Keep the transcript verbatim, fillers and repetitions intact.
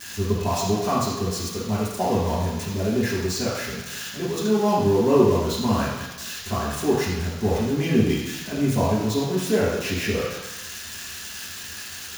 with the possible consequences that might have fallen on him from that initial deception, and it was no longer a load on his mind. Kind fortune had brought him immunity, and he thought it was only fair that she should.